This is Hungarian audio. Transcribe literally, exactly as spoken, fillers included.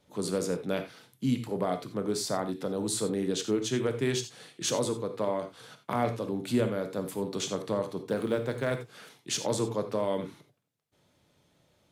vezetne. Így próbáltuk meg összeállítani a huszonnégyes költségvetést, és azokat a általunk kiemelten fontosnak tartott területeket, és azokat a